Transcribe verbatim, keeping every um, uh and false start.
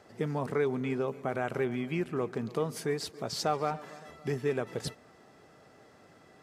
hemos reunido para revivir lo que entonces pasaba desde la perspectiva